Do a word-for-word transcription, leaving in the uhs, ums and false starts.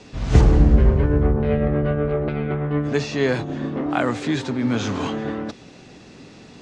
This year, I refuse to be miserable.